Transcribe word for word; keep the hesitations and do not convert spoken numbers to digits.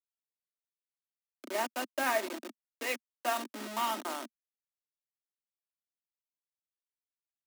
Я татарин, секс там мага.